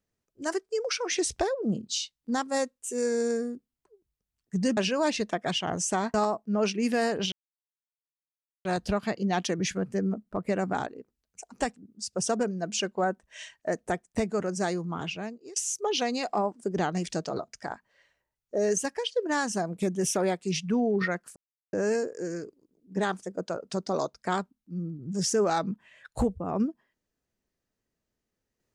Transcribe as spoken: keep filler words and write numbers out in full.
nawet nie muszą się spełnić. Nawet yy, gdyby zdarzyła się taka szansa, to możliwe, że, że trochę inaczej byśmy tym pokierowali. Takim sposobem na przykład tak, tego rodzaju marzeń jest marzenie o wygranej w totolotka. Za każdym razem, kiedy są jakieś duże kwoty, gram w tego totolotka, wysyłam kupon